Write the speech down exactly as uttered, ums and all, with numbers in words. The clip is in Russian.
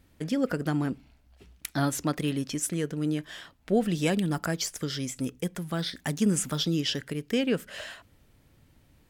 Дело, когда мы смотрели эти исследования по влиянию на качество жизни. Это важ... один из важнейших критериев.